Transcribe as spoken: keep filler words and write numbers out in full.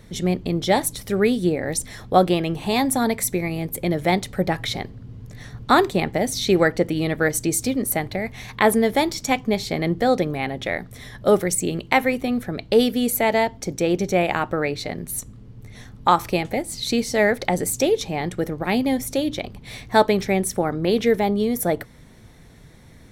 management in just three years while gaining hands-on experience in event production. On campus, she worked at the University Student Center as an event technician and building manager, overseeing everything from A V setup to day-to-day operations. Off campus, she served as a stagehand with Rhino Staging, helping transform major venues like